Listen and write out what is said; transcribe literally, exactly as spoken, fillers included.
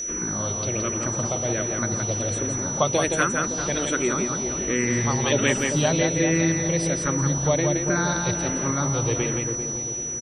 No, esto lo da mucha fuerza para allá, planificación de la ciudad. ¿Cuántos están? Tenemos aquí hoy. Eh, Más o menos. Comerciales de empresas estamos en cuarenta, estamos hablando de